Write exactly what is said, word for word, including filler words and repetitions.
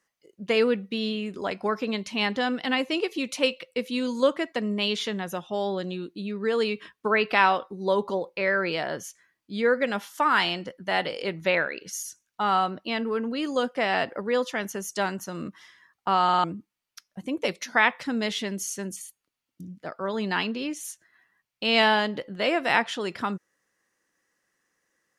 they would be like working in tandem. And I think if you take, if you look at the nation as a whole and you, you really break out local areas, you're going to find that it varies. Um, and when we look at, RealTrends has done some, um, I think they've tracked commissions since the early nineties, and they have actually come